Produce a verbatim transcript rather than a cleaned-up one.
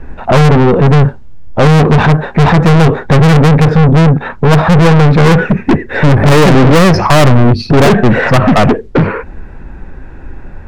ايوه ايه ده؟ ايوه لحد يلا تجيب البيت كسر البيت ولحد يلا مش عارف. هي بيجهز حرب مش يركب صح.